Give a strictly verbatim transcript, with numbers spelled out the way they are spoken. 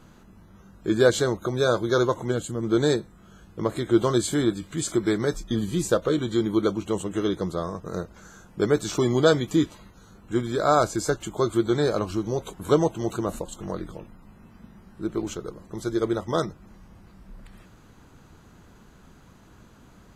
Il dit Hachem, combien, regardez voir combien tu m'as donné. Il a marqué que dans les cieux, il a dit, puisque Bémet, il vit sa paille, il le dit au niveau de la bouche, dans son cœur, il est comme ça. Hein. Bémet, je suis Mouna Mitit. Je lui dis, ah, c'est ça que tu crois que je vais te donner, alors je veux montre, vraiment te montrer ma force, comment elle est grande. C'est Péroucha d'abord. Comme ça dit Rabbi Nachman.